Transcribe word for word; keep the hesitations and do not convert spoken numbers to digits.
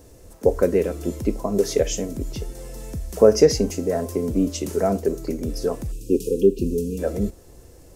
Può accadere a tutti quando si esce in bici. Qualsiasi incidente in bici durante l'utilizzo dei prodotti duemilaventi